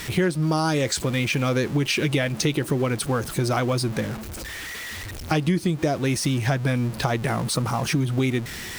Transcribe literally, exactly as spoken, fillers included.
Here's my explanation of it, which again, take it for what it's worth because I wasn't there. I do think that Lacey had been tied down somehow. She was weighted.